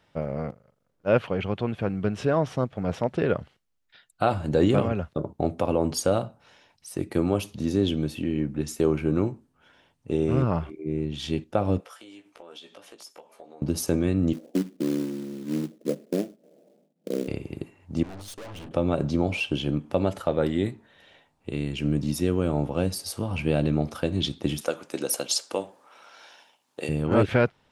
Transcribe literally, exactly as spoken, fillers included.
Euh, Là, il faudrait que je retourne faire une bonne séance hein, pour ma santé, là. Ah, C'est pas d'ailleurs, mal. en parlant de ça, c'est que moi, je te disais, je me suis blessé au genou et, Ah, et j'ai pas repris, pour- j'ai pas fait de sport pendant deux semaines, ni et dimanche soir, j'ai pas mal, dimanche, j'ai pas mal travaillé et je me disais, ouais, en vrai, ce soir, je vais aller m'entraîner. J'étais juste à côté de la salle de sport et ah, ouais, fais, at-